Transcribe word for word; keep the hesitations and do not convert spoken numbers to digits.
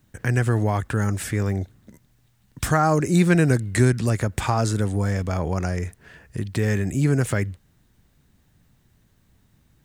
I never walked around feeling proud, even in a good, like a positive way about what I did. And even if I